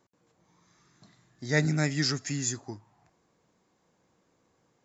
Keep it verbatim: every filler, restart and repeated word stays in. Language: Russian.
я ненавижу физику